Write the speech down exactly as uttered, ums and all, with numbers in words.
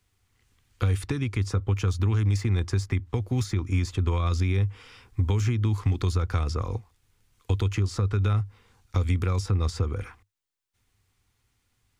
Aj vtedy, keď sa počas druhej misijnej cesty pokúsil ísť do Ázie, Boží duch mu to zakázal. Otočil sa teda a vybral sa na sever.